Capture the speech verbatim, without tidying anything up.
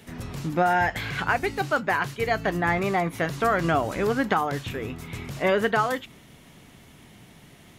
But I picked up a basket at the ninety-nine cent store. No, it was a Dollar Tree. It was a Dollar Tree.